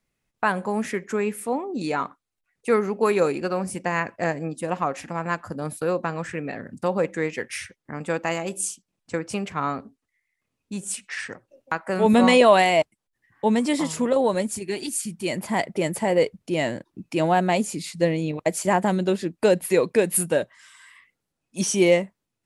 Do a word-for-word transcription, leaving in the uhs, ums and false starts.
办公室追风一样，就是如果有一个东西大家呃你觉得好吃的话，那可能所有办公室里面的人都会追着吃，然后就是大家一起就是经常一起吃啊。跟我们没有哎，我们就是除了我们几个一起点菜、哦、点菜的点点外卖一起吃的人以外，其他他们都是各自有各自的一些